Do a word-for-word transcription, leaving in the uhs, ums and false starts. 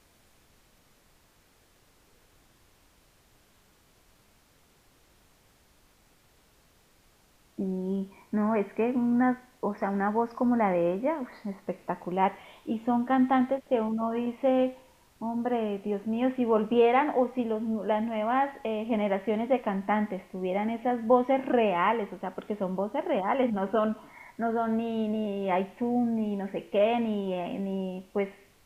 Y no, es que una, o sea, una voz como la de ella, uf, espectacular. Y son cantantes que uno dice, hombre, Dios mío, si volvieran o si los, las nuevas eh, generaciones de cantantes tuvieran esas voces reales, o sea, porque son voces reales, no son, no son ni, ni iTunes, ni no sé qué, ni, eh, ni pues